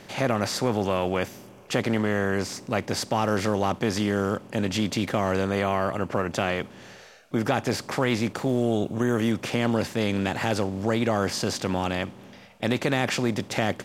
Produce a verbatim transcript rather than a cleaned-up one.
head on a swivel, though, with checking your mirrors. Like, the spotters are a lot busier in a G T car than they are on a prototype. We've got this crazy cool rear view camera thing that has a radar system on it, and it can actually detect